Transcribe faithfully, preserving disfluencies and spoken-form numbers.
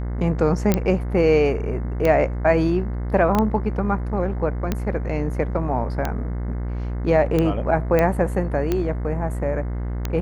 Entonces, este, eh, ahí trabaja un poquito más todo el cuerpo en, cier- en cierto modo, o sea, y, a- y ¿vale? puedes hacer sentadillas, puedes hacer